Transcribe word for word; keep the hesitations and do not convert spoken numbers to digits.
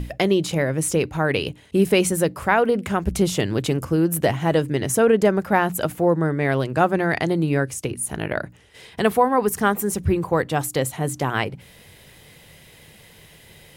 any chair of a state party. He faces a crowded competition, which includes the head of Minnesota Democrats, a former Maryland governor, and a New York state senator. And a former Wisconsin Supreme Court justice has died.